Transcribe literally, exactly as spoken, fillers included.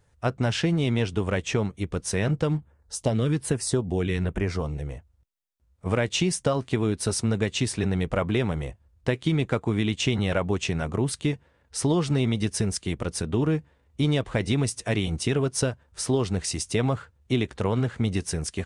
отношения между врачом и пациентом становятся все более напряженными. Врачи сталкиваются с многочисленными проблемами, такими как увеличение рабочей нагрузки, сложные медицинские процедуры и необходимость ориентироваться в сложных системах электронных медицинских